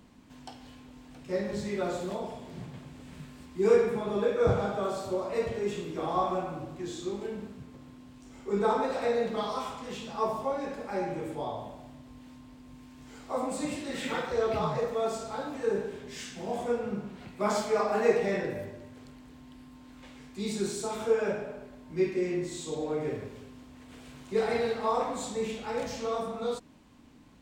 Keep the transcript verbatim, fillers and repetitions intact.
Kennen Sie das noch? Jürgen von der Lippe hat das vor etlichen Jahren gesungen und damit einen beachtlichen Erfolg eingefahren. Offensichtlich hat er da etwas angesprochen, was wir alle kennen. Diese Sache mit den Sorgen, die einen abends nicht einschlafen lassen,